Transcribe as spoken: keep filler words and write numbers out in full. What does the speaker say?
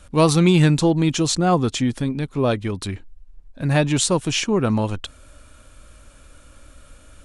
Razumihin told me just now that you think Nikolai guilty, and had yourself assured him of it.